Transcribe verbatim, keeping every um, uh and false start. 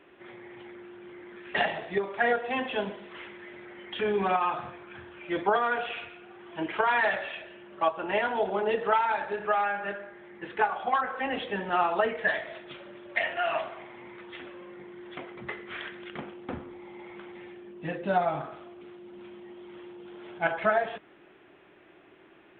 If you'll pay attention to uh, your brush and trash, because enamel, when it dries, it dries, it, it's got a harder finish than uh, latex. And uh, it, uh, I trash